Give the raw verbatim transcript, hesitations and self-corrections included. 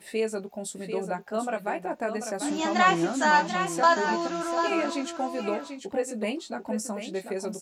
Defesa do Consumidor da Câmara vai tratar desse assunto amanhã, numa audiência pública. E aí a gente convidou o presidente da Comissão de Defesa do